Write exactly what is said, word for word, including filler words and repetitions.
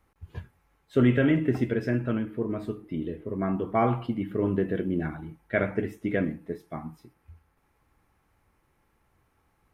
Solitamente si presentano in forma sottile, formando palchi di fronde terminali, caratteristicamente espansi.